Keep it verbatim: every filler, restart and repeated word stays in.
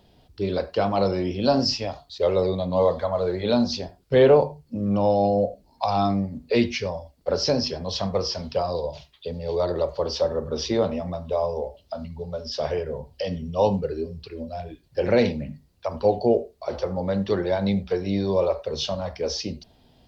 de la Cámara de Vigilancia, se habla de una nueva Cámara de Vigilancia, pero no han hecho presencia, no se han presentado en mi hogar la fuerza represiva ni han mandado a ningún mensajero en nombre de un tribunal del régimen. Tampoco hasta el momento le han impedido a las personas que asisten